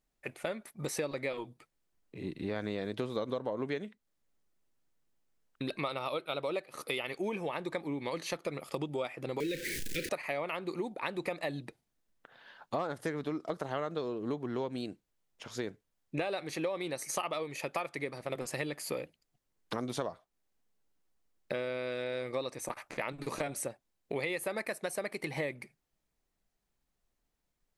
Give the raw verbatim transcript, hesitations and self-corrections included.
انت فاهم؟ بس يلا جاوب. يعني يعني توتد عنده اربع قلوب يعني؟ لا، ما انا هقول، انا بقول لك اخ- يعني قول هو عنده كام قلوب، ما قلتش اكتر من الاخطبوط بواحد، انا بقول لك اكتر حيوان عنده قلوب عنده كام قلب. اه انا افتكر بتقول اكتر حيوان عنده قلوب اللي هو مين؟ شخصيا. لا لا، مش اللي هو مين، اصل صعب قوي مش هتعرف تجيبها، فانا بسهل لك السؤال. عنده سبعة. آه غلط يا صاحبي، عنده خمسة. وهي سمكة اسمها سمكة الهاج.